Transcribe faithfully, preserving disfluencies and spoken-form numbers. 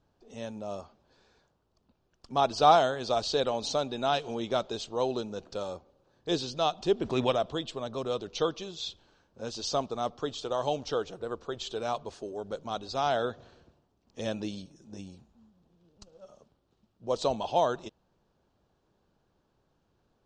And uh, my desire, as I said on Sunday night when we got this rolling, that uh, this is not typically what I preach when I go to other churches. This is something I've preached at our home church. I've never preached it out before, but my desire and the the uh, what's on my heart is